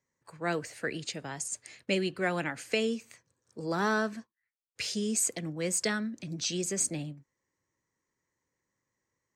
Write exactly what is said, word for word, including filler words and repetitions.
growth for each of us. May we grow in our faith, love, peace, and wisdom in Jesus' name.